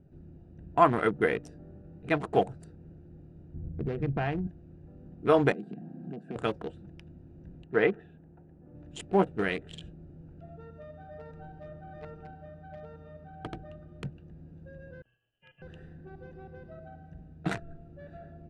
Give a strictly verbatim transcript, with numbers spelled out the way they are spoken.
Armor upgrade. Ik heb gekocht. Het deed geen pijn. Wel een beetje. Dat veel geld kost. Brakes. Sport brakes.